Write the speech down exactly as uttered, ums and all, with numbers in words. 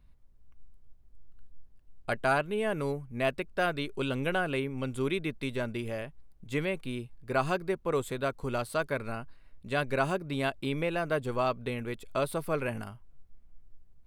ਅਟਾਰਨੀਆਂ ਨੂੰ ਨੈਤਿਕਤਾ ਦੀ ਉਲੰਘਣਾ ਲਈ ਮਨਜ਼ੂਰੀ ਦਿੱਤੀ ਜਾਂਦੀ ਹੈ, ਜਿਵੇਂ ਕਿ ਗ੍ਰਾਹਕ ਦੇ ਭਰੋਸੇ ਦਾ ਖੁਲਾਸਾ ਕਰਨਾ ਜਾਂ ਗ੍ਰਾਹਕ ਦੀਆਂ ਈਮੇਲਾਂ ਦਾ ਜਵਾਬ ਦੇਣ ਵਿੱਚ ਅਸਫਲ ਰਹਿਣਾ।